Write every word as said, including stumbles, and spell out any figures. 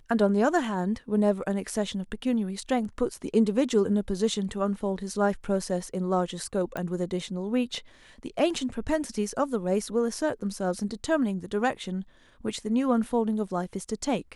And on the other hand, whenever an accession of pecuniary strength puts the individual in a position to unfold his life process in larger scope and with additional reach, the ancient propensities of the race will assert themselves in determining the direction which the new unfolding of life is to take.